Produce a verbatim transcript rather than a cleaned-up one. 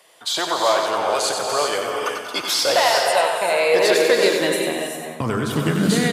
Supervisor Melissa Caprillion keeps saying that's okay. There's forgiveness. Oh, there is forgiveness?